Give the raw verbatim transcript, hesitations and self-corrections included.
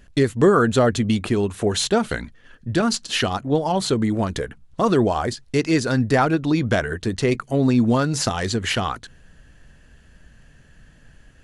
If birds are to be killed for stuffing, dust shot will also be wanted. Otherwise, it is undoubtedly better to take only one size of shot.